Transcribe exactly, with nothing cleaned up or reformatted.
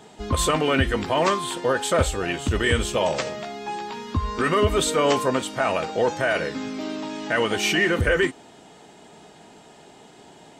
Assemble any components or accessories to be installed. Remove the stove from its pallet or padding, and with a sheet of heavy